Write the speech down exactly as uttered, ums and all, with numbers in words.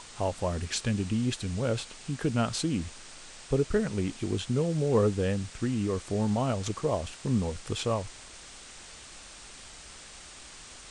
How far it extended east and west he could not see, but apparently it was no more than three or four miles across from north to south.